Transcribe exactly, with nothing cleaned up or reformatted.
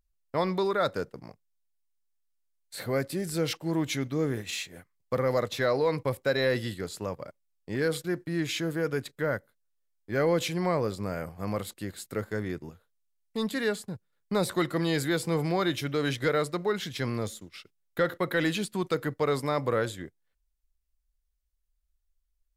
Он был рад этому. «Схватить за шкуру чудовище», — проворчал он, повторяя ее слова. «Если б еще ведать как. Я очень мало знаю о морских страховидлах». «Интересно. Насколько мне известно, в море чудовищ гораздо больше, чем на суше. Как по количеству, так и по разнообразию.